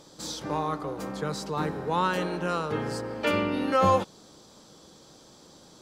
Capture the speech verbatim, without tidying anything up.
Sparkle just like wine does. No